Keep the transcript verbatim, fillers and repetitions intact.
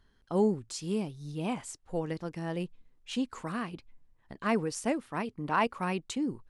Oh dear, yes, poor little girlie. She cried, and I was so frightened I cried too.